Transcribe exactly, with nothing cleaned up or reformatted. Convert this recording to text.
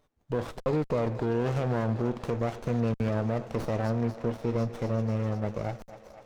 دختری در گروهمان بود که وقتی نمیآمد پسرها میپرسیدند چرا نیامده است.